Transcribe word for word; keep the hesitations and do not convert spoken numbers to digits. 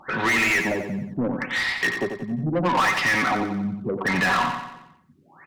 really is like him more. If you don't like him, I will broken down.